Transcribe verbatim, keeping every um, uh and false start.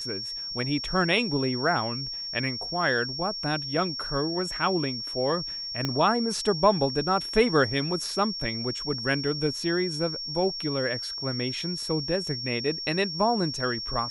foxes, when he turned angrily round and inquired what that young cur was howling for, and why Mister Bumble did not favor him with something which would render the series of vocular exclamations so designated an involuntary process.